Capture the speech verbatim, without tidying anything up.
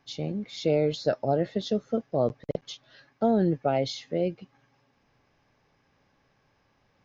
Ching shares the artificial football pitch owned by Schwig.